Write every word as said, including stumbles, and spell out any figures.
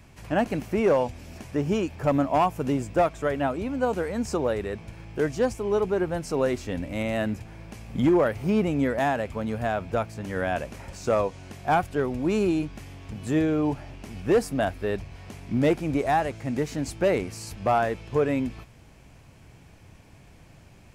And I can feel the heat coming off of these ducts right now. Even though they're insulated, they're just a little bit of insulation, and you are heating your attic when you have ducts in your attic. So after we do this method, making the attic conditioned space by putting